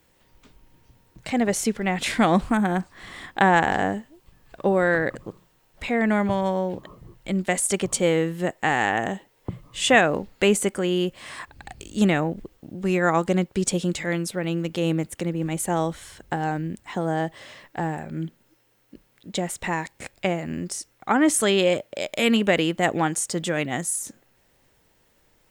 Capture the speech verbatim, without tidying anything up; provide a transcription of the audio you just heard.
kind of a supernatural uh, or paranormal investigative uh, show. Basically, you know, we are all going to be taking turns running the game. It's going to be myself, um, Hella, um, Jess Pack, and honestly, anybody that wants to join us.